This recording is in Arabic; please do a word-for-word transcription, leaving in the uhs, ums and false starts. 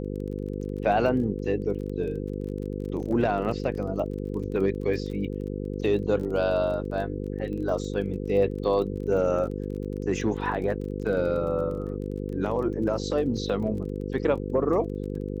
فعلا تقدر ت- تقول على نفسك انا لا الكورس ده بقيت كويس فيه. تقدر آه، فاهم تحل اسايمنتات، تقعد آه، تشوف حاجات آه، اللي هو الاسايمنتس عموما. الفكره في بره